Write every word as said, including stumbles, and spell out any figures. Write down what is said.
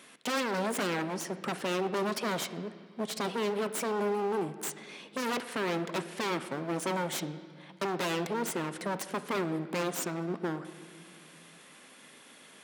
During these hours of profound meditation, which to him had seemed only minutes, he had formed a fearful resolution, and bound himself to its fulfillment by solemn oath.